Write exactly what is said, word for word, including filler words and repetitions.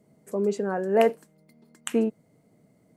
information, and let's see